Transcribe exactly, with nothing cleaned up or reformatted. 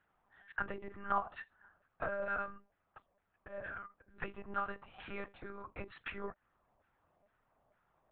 and they did not um, uh, they did not adhere to its pure